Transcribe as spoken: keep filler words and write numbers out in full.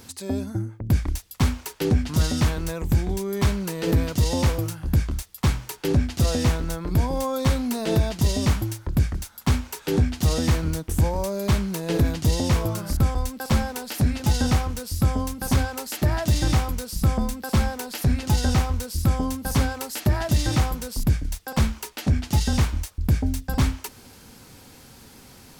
Men nervuję niebo, to je nie moje niebo, to je nie twoje niebo. Słońce na ściele, nam de słońce na steli, nam de słońce na ściele, nam de słońce na steli, nam de